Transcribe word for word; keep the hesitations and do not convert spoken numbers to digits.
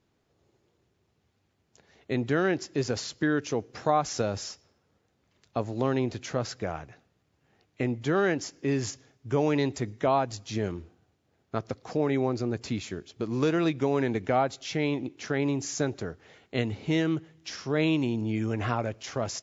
Endurance is a spiritual process of learning to trust God. Endurance is going into God's gym, not the corny ones on the t-shirts, but literally going into God's chain, training center and Him training you in how to trust